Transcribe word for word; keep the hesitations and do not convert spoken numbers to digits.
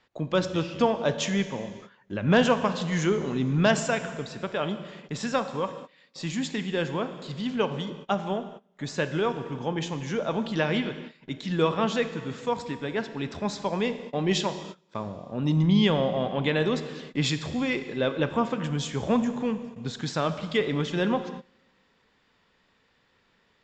qu'on passe notre temps à tuer pendant la majeure partie du jeu, on les massacre comme c'est pas permis, et ces artworks, c'est juste les villageois qui vivent leur vie avant que Sadler, donc le grand méchant du jeu, avant qu'il arrive et qu'il leur injecte de force les Plagas pour les transformer en méchants, enfin en ennemis, en, en, en Ganados. Et j'ai trouvé, la, la première fois que je me suis rendu compte de ce que ça impliquait émotionnellement,